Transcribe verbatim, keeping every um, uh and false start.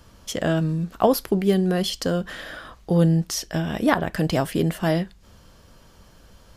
ähm, ausprobieren möchte. Und äh, ja, da könnt ihr auf jeden Fall